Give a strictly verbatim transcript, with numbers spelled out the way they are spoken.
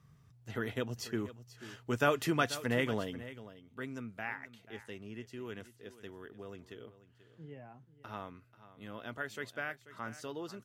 They were able to, able to without too much without finagling, too much finagling, bring them back, bring them back if they needed to, and if, if they were willing to. Yeah. Um, you know, Empire Strikes Back, Han Solo was